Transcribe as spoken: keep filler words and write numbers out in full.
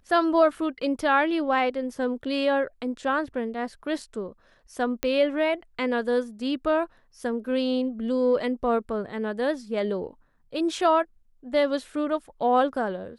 Some bore fruit entirely white and some clear and transparent as crystal, some pale red and others deeper, some green, blue and purple and others yellow. In short, there was fruit of all colors.